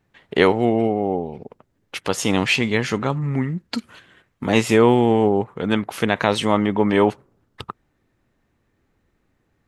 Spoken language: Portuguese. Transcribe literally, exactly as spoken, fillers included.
Eu, tipo assim, não cheguei a jogar muito, mas eu, eu lembro que fui na casa de um amigo meu.